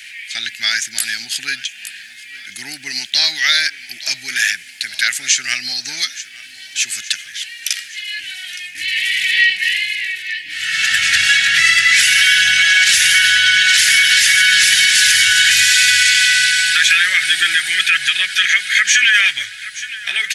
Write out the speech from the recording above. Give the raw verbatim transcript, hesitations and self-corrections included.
خليك معي ثمانية مخرج، جروب المطاوعة وأبو لهب. تبي تعرفون شنو هالموضوع؟ شوفوا التقرير. داش علي واحد يقول لي ابو متعب جربت الحب؟ حب شنو يابا؟